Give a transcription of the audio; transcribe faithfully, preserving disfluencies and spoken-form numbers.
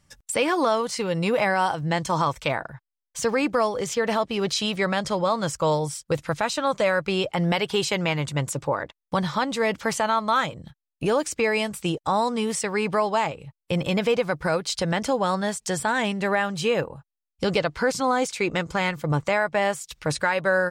Say hello to a new era of mental health care. Cerebral is here to help you achieve your mental wellness goals with professional therapy and medication management support. one hundred percent online. You'll experience the all-new Cerebral Way, an innovative approach to mental wellness designed around you. You'll get a personalized treatment plan from a therapist, prescriber,